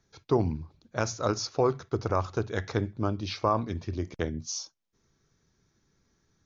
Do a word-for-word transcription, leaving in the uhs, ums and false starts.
Dumm. Erst als Volk betrachtet erkennt man die Schwarmintelligenz.